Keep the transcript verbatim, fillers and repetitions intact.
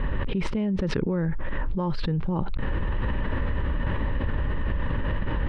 He stands, as it were, lost in thought.